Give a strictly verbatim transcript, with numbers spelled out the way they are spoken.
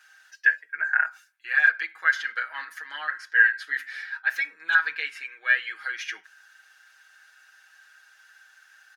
decade and a half? Yeah, big question, but on from our experience, we've I think navigating where you host your